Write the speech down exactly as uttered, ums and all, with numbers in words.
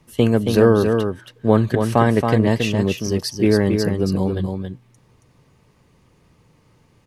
thing observed, observed one could one find, could a, find connection a connection with his experience, experience of the moment. Of the moment.